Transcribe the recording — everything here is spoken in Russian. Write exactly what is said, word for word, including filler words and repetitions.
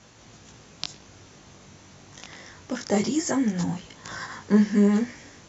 повтори за мной. Угу.